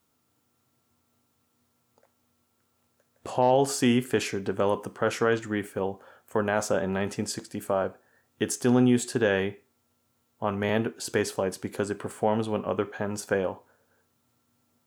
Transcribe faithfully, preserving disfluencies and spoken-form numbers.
Paul C. Fisher developed the pressurized refill for NASA in nineteen sixty-five. It's still in use today on manned spaceflights because it performs when other pens fail.